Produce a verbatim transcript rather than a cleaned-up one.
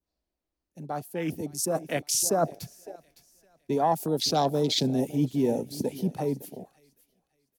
and by faith accept the offer of salvation that he gives, that he paid for.